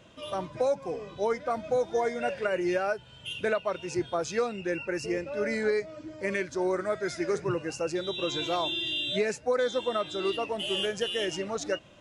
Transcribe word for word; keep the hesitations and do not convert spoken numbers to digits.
Tampoco, hoy tampoco hay una claridad de la participación del presidente Uribe en el soborno a testigos por lo que está siendo procesado. Y es por eso con absoluta contundencia que decimos que